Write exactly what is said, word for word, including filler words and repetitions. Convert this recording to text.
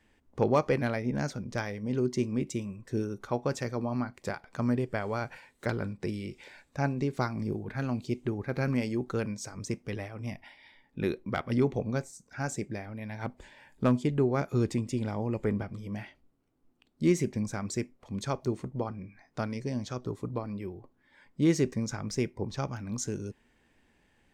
ผมว่าเป็นอะไรที่น่าสนใจไม่รู้จริงไม่จริงคือเขาก็ใช้คำว่ามักจะก็ไม่ได้แปลว่าการันตีท่านที่ฟังอยู่ท่านลองคิดดูถ้าท่านมีอายุเกินสามสิบไปแล้วเนี่ยหรือแบบอายุผมก็ห้าสิบแล้วเนี่ยนะครับลองคิดดูว่าเออจริงๆแล้วเราเป็นแบบนี้ไหม ยี่สิบถึงสามสิบ ผมชอบดูฟุตบอลตอนนี้ก็ยังชอบดูฟุตบอลอยู่ ยี่สิบถึงสามสิบ ผมชอบอ่านหนังสือ